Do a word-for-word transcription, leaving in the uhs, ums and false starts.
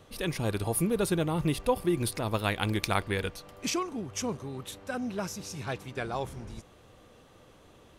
entscheidet, hoffen wir, dass ihr danach nicht doch wegen Sklaverei angeklagt werdet. Schon gut, schon gut. Dann lasse ich sie halt wieder laufen, die...